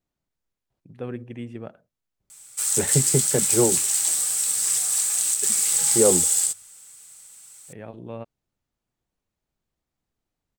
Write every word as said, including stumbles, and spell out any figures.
الدوري الانجليزي بقى. هتشوف. يلا. يلا.